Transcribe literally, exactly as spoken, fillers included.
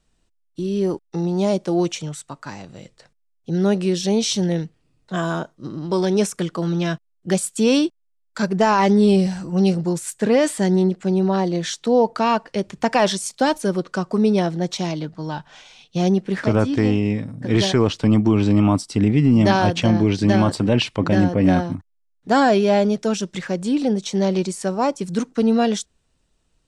И меня это очень успокаивает. И многие женщины, было несколько у меня гостей, когда они, у них был стресс, они не понимали, что, как. Это такая же ситуация, вот как у меня в начале была. И они приходили... Когда ты когда... решила, что не будешь заниматься телевидением, да, а чем да, будешь заниматься да, дальше, пока да, непонятно. Да. да, и они тоже приходили, начинали рисовать, и вдруг понимали, что